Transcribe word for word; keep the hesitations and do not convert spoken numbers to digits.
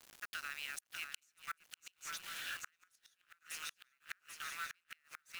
todavía tiene